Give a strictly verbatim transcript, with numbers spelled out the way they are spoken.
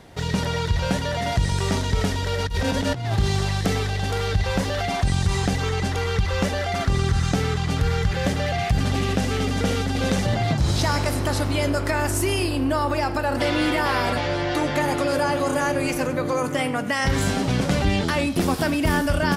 Ya casi está lloviendo, casi no voy a parar de mirar tu cara color algo raro y ese rubio color techno dance. Hay un tipo está mirando raro.